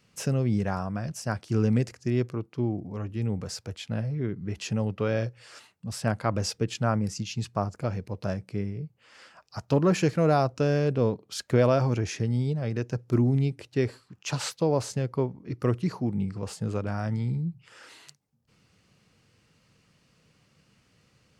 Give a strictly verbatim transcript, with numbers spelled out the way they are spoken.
cenový rámec, nějaký limit, který je pro tu rodinu bezpečný. Většinou to je vlastně nějaká bezpečná měsíční splátka hypotéky. A tohle všechno dáte do skvělého řešení, najdete průnik těch často vlastně jako i protichůdných vlastně zadání.